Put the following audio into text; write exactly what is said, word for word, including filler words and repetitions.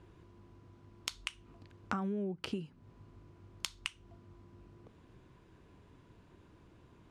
Àwọn òkè